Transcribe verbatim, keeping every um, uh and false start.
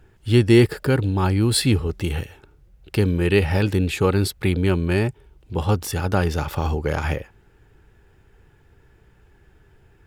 یہ دیکھ کر مایوسی ہوتی ہے کہ میرے ہیلتھ انشورنس پریمیم میں بہت زیادہ اضافہ ہو گیا ہے۔